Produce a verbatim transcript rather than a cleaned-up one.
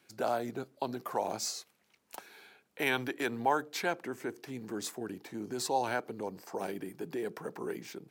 died on the cross. And in Mark chapter fifteen, verse forty-two, this all happened on Friday, the day of preparation.